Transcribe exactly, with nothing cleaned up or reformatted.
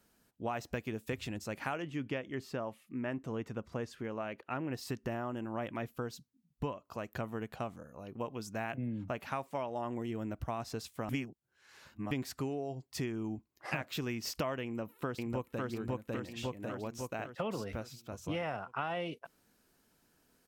why speculative fiction? It's like, how did you get yourself mentally to the place where you're like, I'm going to sit down and write my first book, like cover to cover? Like, what was that? Mm. Like, how far along were you in the process from leaving school to actually starting the first the book that first you book that first book that what's book that totally? Special, special yeah, I